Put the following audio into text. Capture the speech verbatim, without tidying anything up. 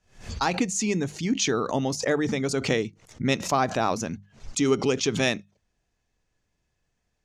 I could see in the future almost everything goes, okay, mint five thousand, do a glitch event.